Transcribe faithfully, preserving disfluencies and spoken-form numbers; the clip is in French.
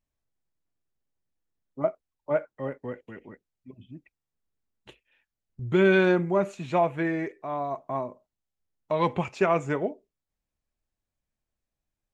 Ouais, ouais, ouais, ouais, ouais, ouais. Logique. Ben, moi, si j'avais à, à, à repartir à zéro,